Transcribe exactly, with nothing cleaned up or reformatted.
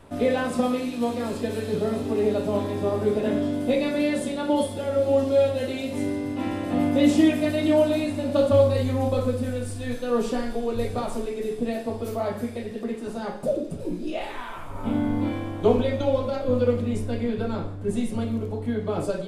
Hela hans familj var ganska religiös på det hela taget, så han brukade hänga med sina mostrar och mormödrar dit. Men kyrkan i New Orleans, den tar tag där Yoruba-kulturen slutar och Shango och Legba som ligger i trädtoppen och bara skickar lite blixtar så här. Yeah! De blev dolda under de kristna gudarna, precis som man gjorde på Kuba. Så att